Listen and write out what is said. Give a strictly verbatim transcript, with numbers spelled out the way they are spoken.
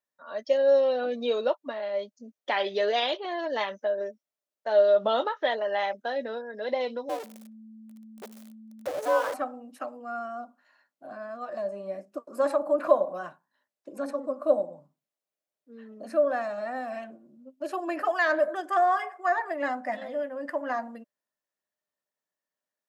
Ờ, chứ nhiều lúc mà cày dự án á, làm từ từ mở mắt ra là làm tới nửa nửa đêm, đúng hông? Tự do trong trong, ơ, ờ, gọi là gì nhỉ? Tự do trong khuôn khổ à? Tự do trong khuôn khổ. Nói Ừm. chung là á nói chung mình không làm thì cũng được thôi, không ai bắt mình làm cả, nhưng mà nếu mình không làm mình